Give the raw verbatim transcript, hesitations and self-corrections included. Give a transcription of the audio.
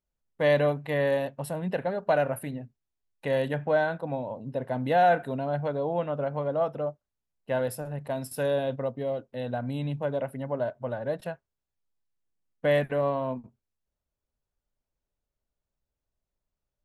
pero que, o sea, un intercambio para Rafinha, que ellos puedan como intercambiar, que una vez juegue uno, otra vez juegue el otro, que a veces descanse el propio eh, Lamine y juegue Rafinha por la, por la derecha, pero